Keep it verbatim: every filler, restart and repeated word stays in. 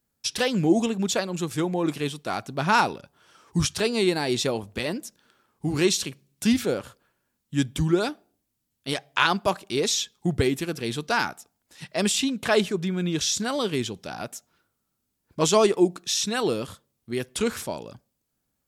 streng mogelijk moet zijn om zoveel mogelijk resultaat te behalen. Hoe strenger je naar jezelf bent, hoe restrictiever je doelen en je aanpak is, hoe beter het resultaat. En misschien krijg je op die manier sneller resultaat, maar zal je ook sneller weer terugvallen.